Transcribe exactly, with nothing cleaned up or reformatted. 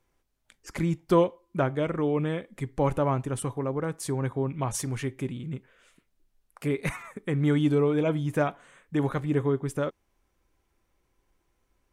scritto da Garrone, che porta avanti la sua collaborazione con Massimo Ceccherini, che è il mio idolo della vita. Devo capire come questa